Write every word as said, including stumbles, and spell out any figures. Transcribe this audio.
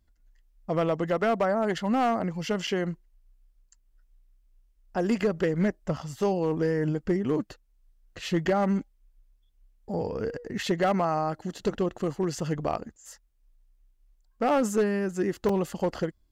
אבל לגבי הבעיה הראשונה, אני חושב שהליגה באמת תחזור לפעילות, כשגם, או, שגם הקבוצות הגדולות כבר יוכלו לשחק בארץ. ואז זה יפתור לפחות חלק.